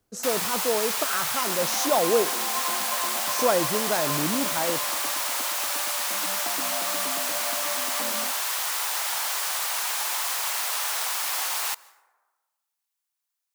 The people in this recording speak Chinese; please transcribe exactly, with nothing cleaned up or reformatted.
色他作为大汉的校尉，率军在轮台。